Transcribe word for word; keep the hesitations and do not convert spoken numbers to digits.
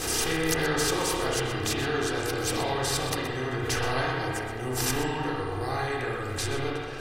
See, they're so special for tears that there's always something new to try, like a new food or a ride or an exhibit.